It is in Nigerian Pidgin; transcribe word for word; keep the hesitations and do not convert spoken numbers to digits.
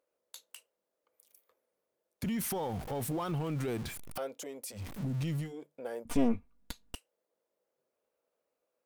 three four of one hundred twenty will give you nineteen.